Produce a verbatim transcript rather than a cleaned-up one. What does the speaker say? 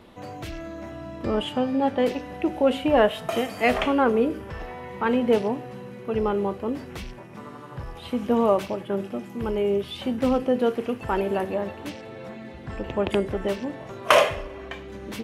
তো সজনাটা একটু কষিয়ে আসছে, এখন আমি পানি দেব পরিমাণ মতন, সিদ্ধ হওয়া পর্যন্ত, মানে সিদ্ধ হতে যতটুকু পানি লাগে আর কি একটু পর্যন্ত দেব।